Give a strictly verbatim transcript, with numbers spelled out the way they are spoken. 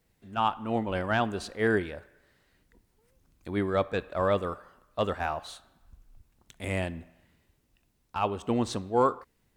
not normally around this area. And we were up at our other other house, and I was doing some work,